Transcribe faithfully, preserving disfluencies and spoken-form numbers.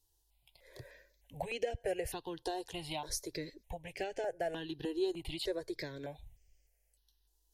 Guida per le facoltà ecclesiastiche, pubblicata dalla Libreria Editrice Vaticano.